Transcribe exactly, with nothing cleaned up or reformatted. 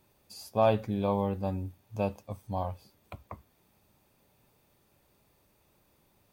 Slightly lower than that of Mars.